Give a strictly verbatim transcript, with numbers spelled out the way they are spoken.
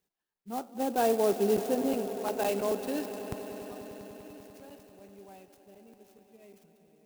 Not that I was listening, but I noticed when you were explaining the situation to me.